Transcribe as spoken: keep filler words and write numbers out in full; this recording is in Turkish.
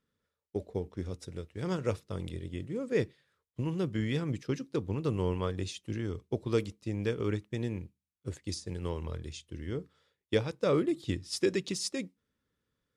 o korkuyu hatırlatıyor. Hemen raftan geri geliyor ve bununla büyüyen bir çocuk da bunu da normalleştiriyor. Okula gittiğinde öğretmenin öfkesini normalleştiriyor. Ya hatta öyle ki sitedeki site